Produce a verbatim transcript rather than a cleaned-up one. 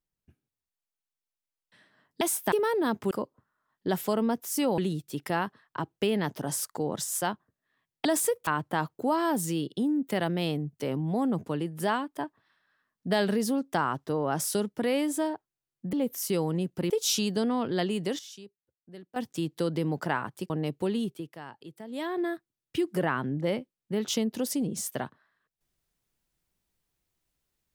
La settimana la formazione politica appena trascorsa, la settimana quasi interamente monopolizzata dal risultato a sorpresa delle elezioni che decidono la leadership del Partito Democratico, una politica italiana più grande del centrosinistra.